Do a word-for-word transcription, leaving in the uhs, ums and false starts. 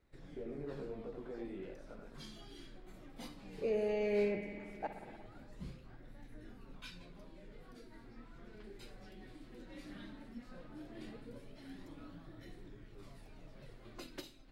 Si alguien te pregunta, ¿tú qué dirías? Eh...